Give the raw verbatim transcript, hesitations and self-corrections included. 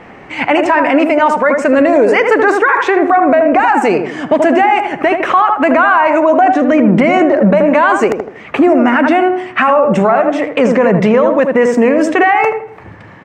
Anytime anything else breaks in the news, it's a distraction from Benghazi. Well, today, they caught the guy who allegedly did Benghazi. Can you imagine how Drudge is going to deal with this news today?